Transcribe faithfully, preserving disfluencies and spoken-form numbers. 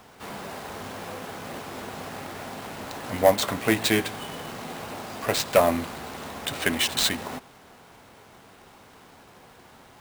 And once completed, press Done to finish the sequence.